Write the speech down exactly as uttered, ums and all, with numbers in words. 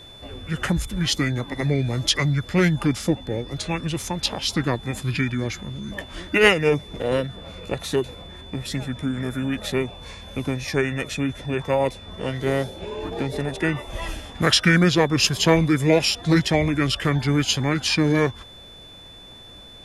You're comfortably staying up at the moment and you're playing good football, and tonight was a fantastic advert for the J D Welshman League. Yeah, no, um, like I said, we seem to be improving every week, so we're going to train next week, work hard, and uh, go into the next game. Next game is Aberystwyth Town. They've lost late on against Cefn Druid tonight, so uh,